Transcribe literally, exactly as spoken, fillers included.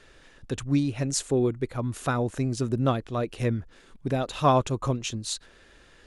that we henceforward become foul things of the night like him, without heart or conscience.